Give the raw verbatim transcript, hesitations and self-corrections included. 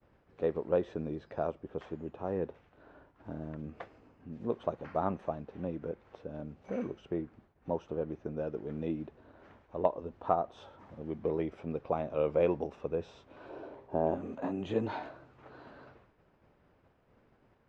gave up racing these cars because he'd retired. Um, looks like a barn find to me, but um, there looks to be most of everything there that we need. A lot of the parts, we believe from the client, are available for this um, engine.